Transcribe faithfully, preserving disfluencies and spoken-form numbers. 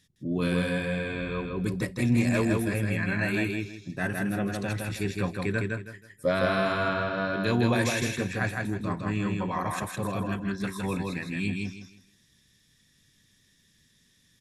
و... وبتتقلني قوي، فاهم يعني انا ايه، انت عارف ان انا بشتغل في شركه وكده، فجو بقى الشركه مش عارف فول وطعميه، وما بعرفش افطر قبل ما انزل خالص يعني ايه.